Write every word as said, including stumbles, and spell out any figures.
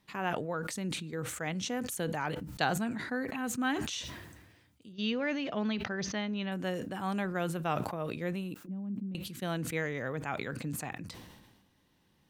how that works into your friendship so that it doesn't hurt as much. You are the only person, you know, the, the Eleanor Roosevelt quote, you're the, no one can make you feel inferior without your consent.